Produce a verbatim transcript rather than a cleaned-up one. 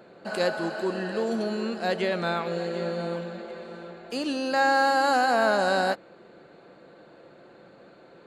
كلهم أجمعون إلا